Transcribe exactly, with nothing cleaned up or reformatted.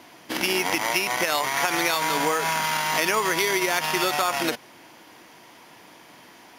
see the detail coming out in the work. And over here you actually look off in the